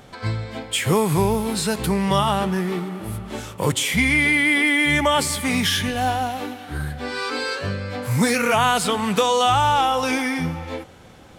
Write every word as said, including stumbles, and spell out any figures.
Чого затуманив очима свій шлях? Ми разом долали